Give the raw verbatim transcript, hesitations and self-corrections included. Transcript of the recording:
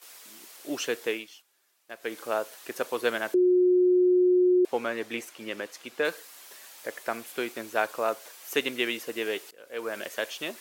ušetriš. Napríklad, keď sa pozrieme na pomerne blízky nemecký trh, tak tam stojí ten základ sedem deväťdesiatdeväť eur mesačne.